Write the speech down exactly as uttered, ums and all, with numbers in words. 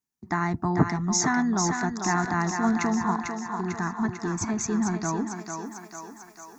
大埔錦山路佛教大光中學要搭乜嘢車先去到？